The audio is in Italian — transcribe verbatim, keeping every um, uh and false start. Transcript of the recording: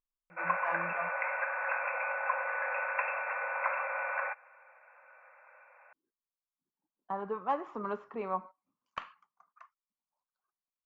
mi sembra. Eh, adesso me lo scrivo.